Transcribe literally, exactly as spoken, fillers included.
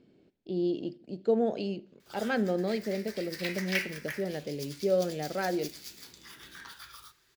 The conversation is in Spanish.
Y y y cómo y armando, ¿no? Diferente con los diferentes medios de comunicación, la televisión, la radio, el